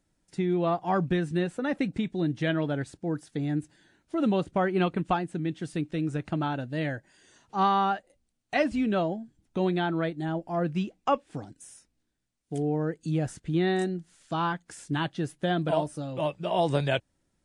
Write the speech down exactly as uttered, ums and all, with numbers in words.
to uh, our business, and I think people in general that are sports fans, for the most part, you know, can find some interesting things that come out of there. Uh, as you know, going on right now are the upfronts for E S P N, Fox, not just them, but all, also all, all the net.